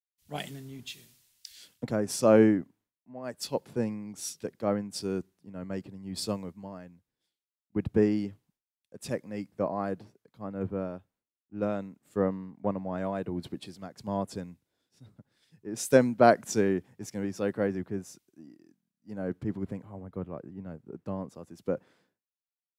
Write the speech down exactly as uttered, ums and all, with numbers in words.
writing a new tune? Okay, so my top things that go into, you know, making a new song of mine would be a technique that I'd kind of uh, learned from one of my idols, which is Max Martin. It stemmed back to, it's going to be so crazy because, you know, people think, oh my God, like, you know, the dance artist. But